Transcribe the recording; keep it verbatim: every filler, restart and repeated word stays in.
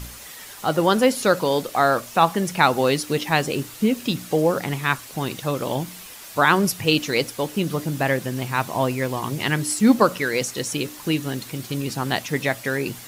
Uh, the ones I circled are Falcons Cowboys, which has a fifty-four and a half point total. Browns Patriots, both teams looking better than they have all year long. And I'm super curious to see if Cleveland continues on that trajectory